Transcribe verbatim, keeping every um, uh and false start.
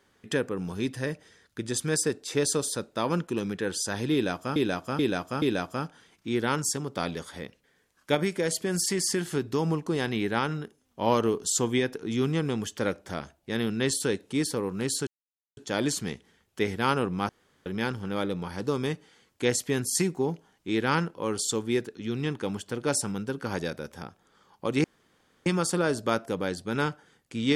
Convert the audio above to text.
Metre پر محیط ہے کہ جس میں سے چھ سو ستاون کلومیٹر ساحلی علاقہ علاقہ علاقہ علاقہ ایران سے متعلق ہے۔ کبھی کیسپین سی صرف دو ملکوں یعنی ایران اور سوویت یونین میں مشترک تھا، یعنی انیس سو اکیس اور انیس سو چالیس میں تہران اور ماسکو کے درمیان ہونے والے معاہدوں میں کیسپین سی کو ایران اور سوویت یونین کا مشترکہ سمندر کہا جاتا تھا، اور یہ مسئلہ اس بات کا باعث بنا کہ یہ